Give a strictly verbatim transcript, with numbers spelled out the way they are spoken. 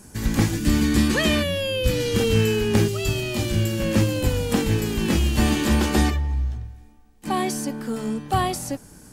Bicycle, bicycle.